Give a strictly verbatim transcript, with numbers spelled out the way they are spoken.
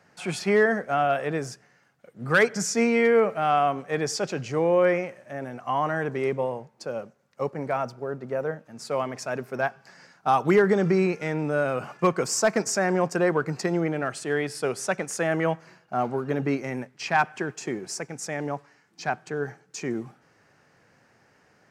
Pastors here, uh, it is great to see you. Um, it is such a joy and an honor to be able to open God's Word together, and so I'm excited for that. Uh, we are going to be in the book of Second Samuel today. We're continuing in our series. So Second Samuel, uh, we're going to be in chapter two. Second Samuel, chapter two.